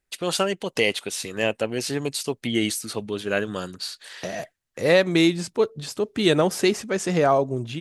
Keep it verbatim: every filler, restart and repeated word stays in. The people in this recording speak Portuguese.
Tipo, é um cenário hipotético, assim, né? Talvez seja uma distopia isso dos robôs virarem humanos. É, é meio dispo- distopia. Não sei se vai ser real algum dia.